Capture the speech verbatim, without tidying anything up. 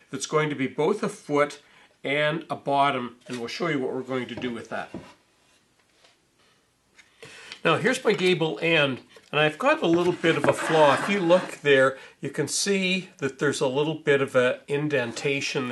that's going to be both a foot and a bottom, and we'll show you what we're going to do with that. Now here's my gable end, and I've got a little bit of a flaw. If you look there, you can see that there's a little bit of an indentation